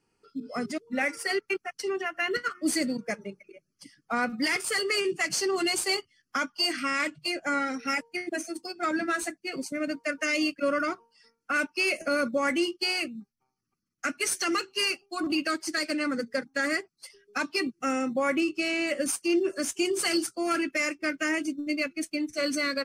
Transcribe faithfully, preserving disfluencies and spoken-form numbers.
जो blood cell में infection हो जाता है ना, उसे दूर करने के लिए। ब्लड सेल में इन्फेक्शन होने से आपके हार्ट के हार्ट के मसल्स को प्रॉब्लम आ सकती है, उसमें मदद करता है ये क्लोरोडॉक। आपके बॉडी के आपके स्टमक के को डिटॉक्सिफाई करने में मदद करता है। आपके बॉडी के स्किन स्किन सेल्स को रिपेयर करता है, जितने भी आपके स्किन सेल्स हैं अगर